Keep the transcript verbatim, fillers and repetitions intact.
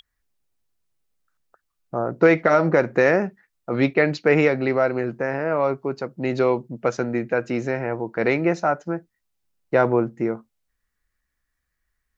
हाँ, तो एक काम करते हैं, वीकेंड्स पे ही अगली बार मिलते हैं और कुछ अपनी जो पसंदीदा चीजें हैं वो करेंगे साथ में। क्या बोलती हो?